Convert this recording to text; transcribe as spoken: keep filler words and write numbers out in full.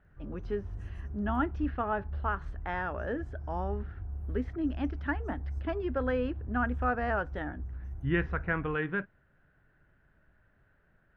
which is ninety-five plus hours of listening entertainment. Can you believe ninety-five hours, Darren? Yes, I can believe it.